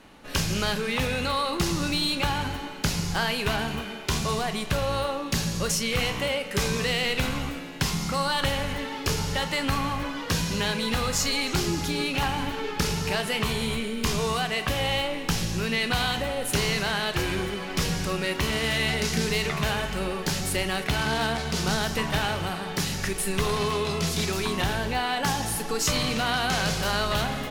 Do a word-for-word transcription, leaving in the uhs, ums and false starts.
真冬の海が愛は終わりと教えてくれる。壊れたての波のしぶきが風に追われて胸まで迫る。止めてくれるかと背中待ってたわ。靴を拾いながら少し待ったわ。